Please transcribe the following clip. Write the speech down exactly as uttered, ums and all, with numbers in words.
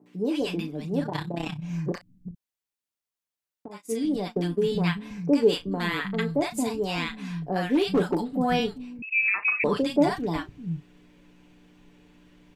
với gia đình và với bạn bè. Xứ như là Tường Vi nè, cái việc mà ăn Tết xa nhà uh, riết rồi cũng quen. Buổi tới Tết là